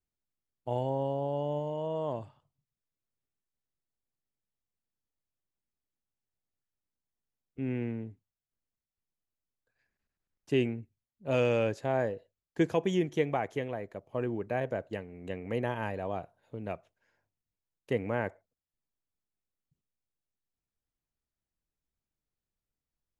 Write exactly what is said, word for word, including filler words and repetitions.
อ๋ออืมจริงเออใช่คือเขาไปยืนเคียงบ่าเคียงไหล่กับฮอลลีวูดได้แบบอย่างอย่างไม่น่าอายแล้วอ่ะคือแบบเก่งมาก